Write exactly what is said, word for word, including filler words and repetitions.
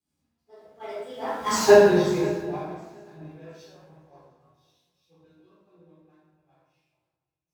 S'ha desvirtuat en diverses reformes, sobretot al voltant de baix.